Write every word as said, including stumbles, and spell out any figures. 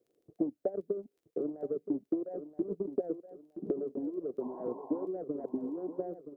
parte en las estructuras físicas de los civiles, en las escuelas, en las viviendas,